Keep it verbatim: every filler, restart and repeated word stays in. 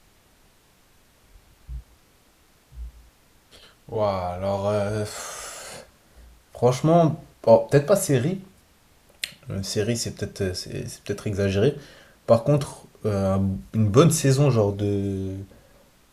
Ouah, alors, euh, pff, franchement, bon, peut-être pas série. Une série, c'est peut-être euh, c'est c'est peut-être exagéré. Par contre, euh, une bonne saison, genre de